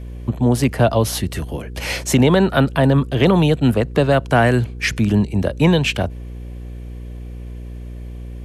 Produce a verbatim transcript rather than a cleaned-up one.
und Musiker aus Südtirol. Sie nehmen an einem renommierten Wettbewerb teil, spielen in der Innenstadt